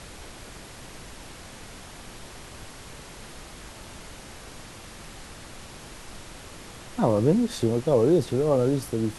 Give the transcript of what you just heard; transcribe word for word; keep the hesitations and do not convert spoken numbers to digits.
Ah, va benissimo, cavolo, io ce l'ho la lista di